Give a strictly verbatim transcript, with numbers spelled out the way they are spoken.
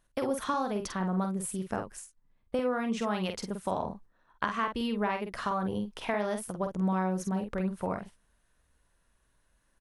It was holiday time among the sea folks. They were enjoying it to the full, a happy, ragged colony, careless of what the morrows might bring forth.